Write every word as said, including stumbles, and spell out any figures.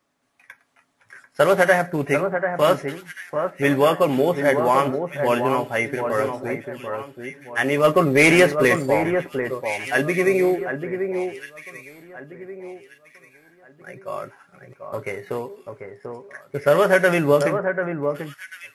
Server side I have two things. First, First we'll work on most advanced most version of Hive product suite, and we work on various platforms. Various platforms. I'll be giving you. I'll be giving you. I'll be giving you. My God. My God. Okay. So. Okay. So the server side will work. Server side will work in.